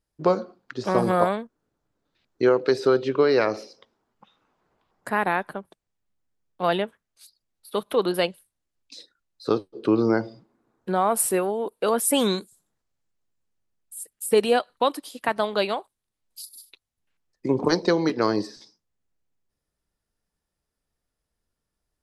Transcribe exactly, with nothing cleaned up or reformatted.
de São Paulo Aham. e uma pessoa de Goiás. Caraca. Olha, sortudos, hein? Sortudo, né? Nossa, eu, eu assim, seria. Quanto que cada um ganhou? Cinquenta e um milhões.